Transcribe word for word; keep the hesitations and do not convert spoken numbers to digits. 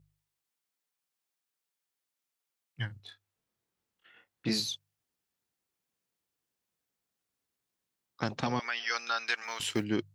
Evet. Biz ben tamamen yönlendirme usulü